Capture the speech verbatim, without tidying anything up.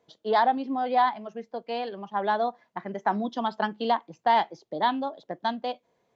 Y ahora mismo ya hemos visto que, lo hemos hablado, la gente está mucho más tranquila, está esperando, expectante,